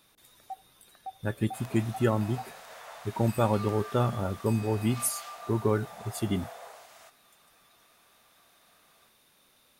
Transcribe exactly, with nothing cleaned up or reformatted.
La critique est dithyrambique et compare Dorota à Gombrowicz, Gogol et Céline.